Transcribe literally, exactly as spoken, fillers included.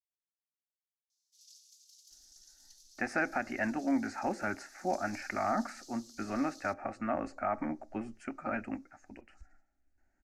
Deshalb hat die Änderung des Haushaltsvoranschlags und besonders der Personalausgaben große Zurückhaltung erfordert.